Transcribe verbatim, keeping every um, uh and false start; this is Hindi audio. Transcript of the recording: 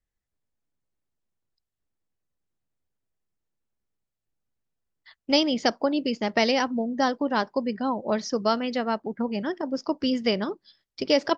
नहीं नहीं, सबको नहीं पीसना है। पहले आप मूंग दाल को रात को भिगाओ और सुबह में जब आप उठोगे ना तब उसको पीस देना। ठीक है, इसका